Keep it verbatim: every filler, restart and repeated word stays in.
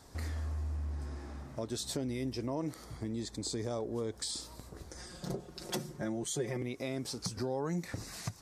I'll just turn the engine on and you can see how it works, and we'll see how many amps it's drawing.